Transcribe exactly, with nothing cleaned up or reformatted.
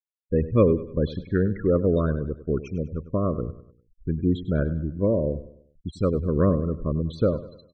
They hoped, by securing to Evelina the fortune of her father, to induce Madame Duval to settle her own upon themselves.